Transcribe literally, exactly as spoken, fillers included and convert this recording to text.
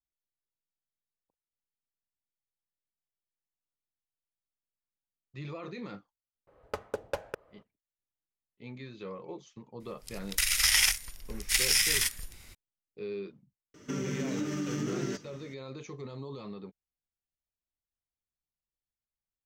Dil var değil mi? İ- İngilizce var. Olsun. O da yani sonuçta şey e, yani mühendislerde genelde çok önemli oluyor anladım.